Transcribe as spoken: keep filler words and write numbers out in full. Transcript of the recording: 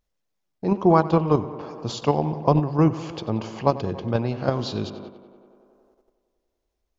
In Guadeloupe, the storm unroofed and flooded many houses.